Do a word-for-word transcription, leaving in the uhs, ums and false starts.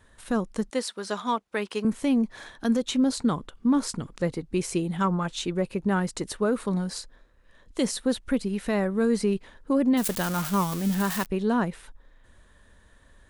felt that this was a heartbreaking thing, and that she must not, must not let it be seen how much she recognized its woefulness. This was pretty fair Rosie, who had never done a harm in her happy life.